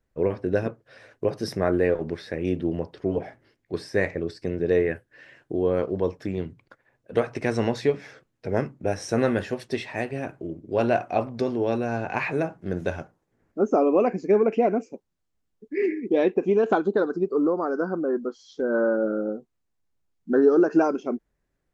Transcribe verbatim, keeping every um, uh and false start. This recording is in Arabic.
لو رحت دهب، رحت اسماعيلية وبورسعيد ومطروح والساحل واسكندرية و- وبلطيم. رحت كذا مصيف تمام، بس انا ما شفتش حاجة ولا افضل ولا احلى من دهب. بس على بالك عشان كده بقول لك ليها ناسها. يعني انت في ناس على فكره لما تيجي تقول لهم على دهب ما يبقاش آه، ما يقول لك لا مش